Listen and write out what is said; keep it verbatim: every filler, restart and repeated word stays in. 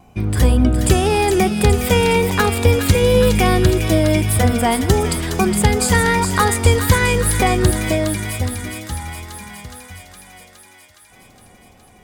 Trinkt Tee mit den Feen auf den Fliegenpilzen, sein Hut und sein Schal aus den feinsten Pilzen.